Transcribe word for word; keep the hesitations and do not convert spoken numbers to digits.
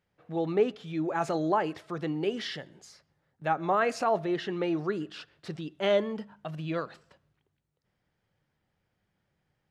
will make you as a light for the nations, that my salvation may reach to the end of the earth."